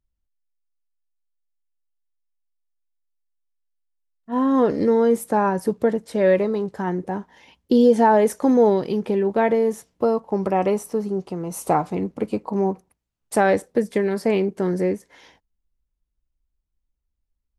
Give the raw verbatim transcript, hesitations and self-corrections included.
Ah, no, está súper chévere, me encanta. ¿Y sabes cómo en qué lugares puedo comprar esto sin que me estafen? Porque como, sabes, pues yo no sé, entonces...